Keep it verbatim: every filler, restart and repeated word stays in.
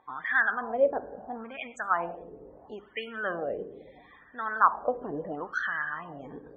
อ๋อทานแล้วมันไม่ได้แบบมันไม่ได้ enjoy eating เลยนอนหลับก็ฝันถึงลูกค้าอย่างเงี้ย